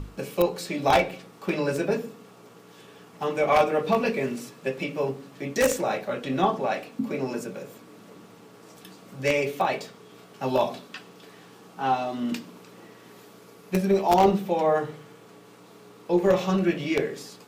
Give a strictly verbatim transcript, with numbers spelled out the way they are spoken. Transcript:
the folks who like Queen Elizabeth, and there are the Republicans, the people who dislike or do not like Queen Elizabeth. They fight a lot. Um, this has been on for over a hundred years.